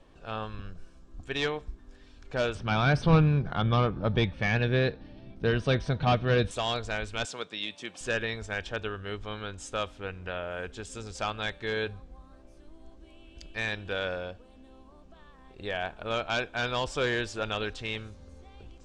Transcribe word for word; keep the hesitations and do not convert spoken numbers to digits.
um, video, because my last one, I'm not a, a big fan of it. There's like some copyrighted songs, and I was messing with the YouTube settings, and I tried to remove them and stuff, and uh, it just doesn't sound that good. And uh, yeah, I, and also here's another team.